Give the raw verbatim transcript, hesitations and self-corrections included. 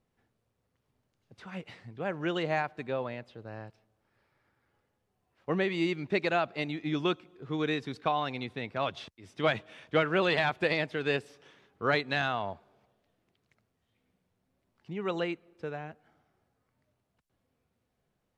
Do I, do I really have to go answer that? Or maybe you even pick it up and you, you look who it is who's calling and you think, oh, geez, do I, do I really have to answer this right now? Can you relate to that?